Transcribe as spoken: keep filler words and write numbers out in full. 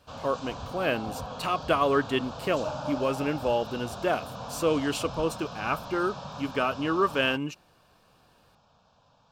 Hart McClenn's top dollar didn't kill him. He wasn't involved in his death. So you're supposed to, after you've gotten your revenge,